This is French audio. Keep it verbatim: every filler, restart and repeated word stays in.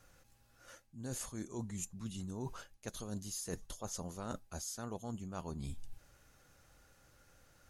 neuf rue Auguste Boudinot, quatre-vingt-dix-sept, trois cent vingt à Saint-Laurent-du-Maroni